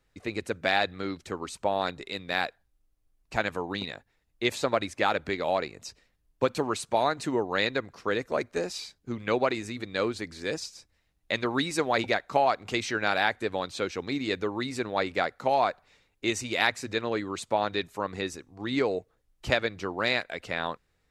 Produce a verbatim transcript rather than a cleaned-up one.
you think it's a bad move to respond in that kind of arena if somebody's got a big audience. But to respond to a random critic like this, who nobody even knows exists, and the reason why he got caught, in case you're not active on social media, the reason why he got caught is he accidentally responded from his real Kevin Durant account.